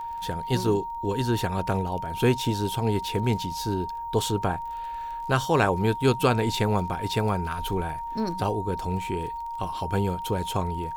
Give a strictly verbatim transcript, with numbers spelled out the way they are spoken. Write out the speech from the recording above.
想一直、嗯、我一直想要当老板，所以其实创业前面几次都失败。那后来我们又又赚了一千万，把一千万拿出来，嗯，找五个同学、哦、好朋友出来创业。